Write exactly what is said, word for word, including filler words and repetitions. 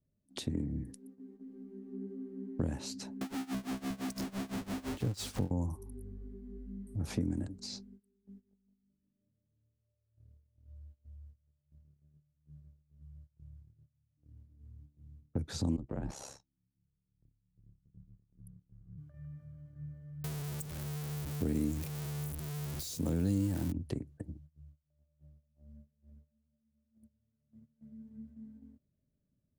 to rest just for a few minutes. Focus on the breath. Breathe slowly and deeply.